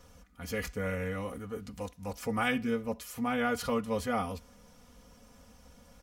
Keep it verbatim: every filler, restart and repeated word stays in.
Hij zegt, uh, wat, wat, voor mij de, wat voor mij uitschoot was, ja, als